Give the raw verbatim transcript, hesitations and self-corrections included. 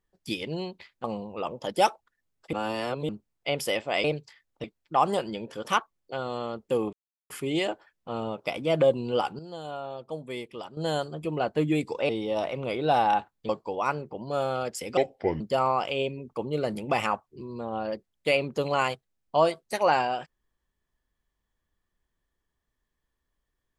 triển bằng lẫn thể chất. Khi mà mình, em sẽ phải em đón nhận những thử thách uh, từ phía uh, cả gia đình lẫn uh, công việc lẫn uh, nói chung là tư duy của em thì uh, em nghĩ là của anh cũng uh, sẽ góp phần cho em cũng như là những bài học uh, cho em tương lai. Thôi chắc là